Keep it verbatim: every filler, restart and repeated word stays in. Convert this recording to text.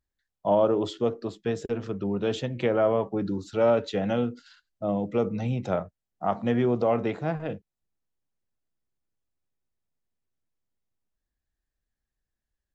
और उस वक्त उस पे सिर्फ दूरदर्शन के अलावा कोई दूसरा चैनल अ, उपलब्ध नहीं था। आपने भी वो दौर देखा है?